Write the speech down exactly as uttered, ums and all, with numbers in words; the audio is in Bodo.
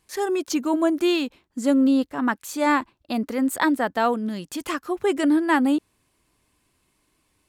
सोर मिथिगौमोन दि जोंनि कामाक्षीया एन्ट्रेन्स आनजादाव नैथि थाखोआव फैगोन होन्नानै!